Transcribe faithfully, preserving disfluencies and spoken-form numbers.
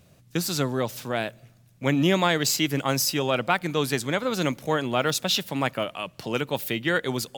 This was a real threat. When Nehemiah received an unsealed letter, back in those days, whenever there was an important letter, especially from like a, a political figure, it was